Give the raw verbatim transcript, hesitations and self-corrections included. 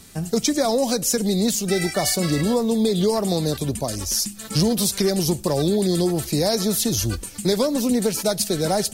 Eu tive a honra de ser ministro da Educação de Lula no melhor momento do país. Juntos criamos o ProUni, o Novo Fies e o SISU. Levamos universidades federais